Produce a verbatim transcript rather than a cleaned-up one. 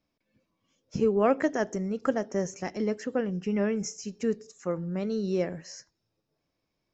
He worked at the Nikola Tesla Electrical Engineering Institute for many years.